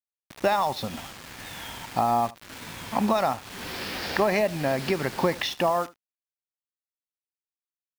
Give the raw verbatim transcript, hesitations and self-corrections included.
thousand. Uh, I'm going to go ahead and uh, give it a quick start.